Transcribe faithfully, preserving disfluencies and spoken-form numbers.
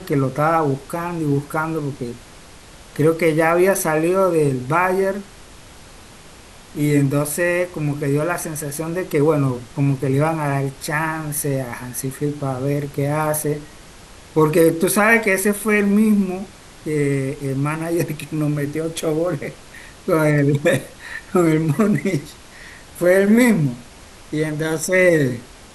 que lo estaba buscando y buscando porque creo que ya había salido del Bayern y entonces como que dio la sensación de que bueno, como que le iban a dar chance a Hansi Flick para ver qué hace, porque tú sabes que ese fue el mismo eh, el manager que nos metió ocho goles con el, con el Múnich, fue el mismo. Y entonces